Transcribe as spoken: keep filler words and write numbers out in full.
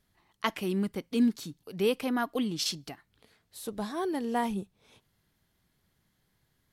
aka yi mata ɗinki da ya kai ma ƙulli shidda. Subhanallahi.